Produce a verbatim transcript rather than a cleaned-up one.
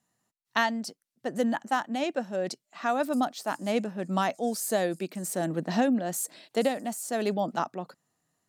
And but the, that neighbourhood, however much that neighbourhood might also be concerned with the homeless, they don't necessarily want that block